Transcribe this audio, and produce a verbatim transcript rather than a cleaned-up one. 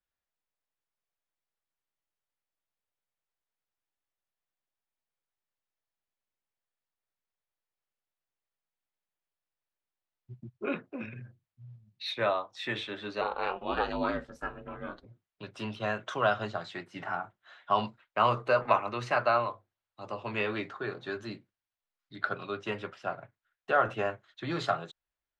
是啊，确实是这样。哎，我感觉我也是三分钟热度。我今天突然很想学吉他，然后然后在网上都下单了，然后到后面又给退了，觉得自己你可能都坚持不下来。第二天就又想着